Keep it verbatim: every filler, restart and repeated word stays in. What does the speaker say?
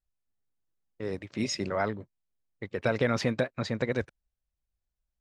eh, difícil o algo. ¿Qué tal que no sienta, no sienta que te